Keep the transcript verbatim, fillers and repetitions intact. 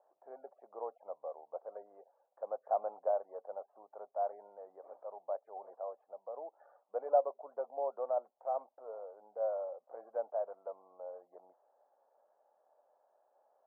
ትልልቅ ችግሮች ነበሩ። በተለይ ከመታመን ጋር የተነሱ ጥርጣሬን የፈጠሩባቸው ሁኔታዎች ነበሩ። በሌላ በኩል ደግሞ ዶናልድ ትራምፕ እንደ ፕሬዚደንት አይደለም የሚ